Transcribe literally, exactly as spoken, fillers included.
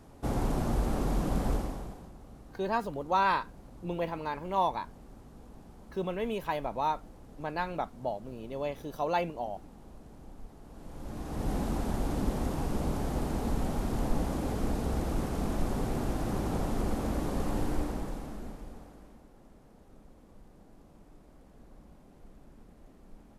คือถ้าสมมุติว่ามึงไปทำงานข้างนอกอ่ะคือมันไม่มีใครแบบว่ามานั่งแบบบอกมึงอย่างนี้เนี่ยเว้ยคือเขาไล่มึงออก